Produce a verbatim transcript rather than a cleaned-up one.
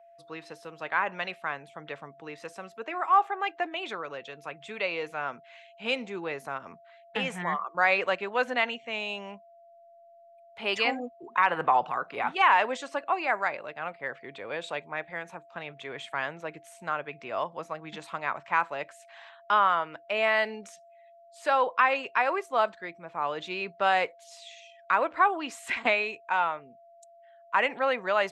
belief systems. Like I had many friends from different belief systems, but they were all from like the major religions, like Judaism, Hinduism, Islam, Uh-huh. right? Like it wasn't anything pagan. Totally out of the ballpark, yeah. Yeah, it was just like, oh yeah, right. Like I don't care if you're Jewish. Like my parents have plenty of Jewish friends. Like it's not a big deal. It wasn't like we just hung out with Catholics. Um, and so I I always loved Greek mythology, but I would probably say um I didn't really realize